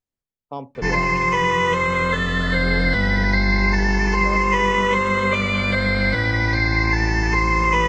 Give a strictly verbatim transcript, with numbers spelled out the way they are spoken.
Kamptır yani.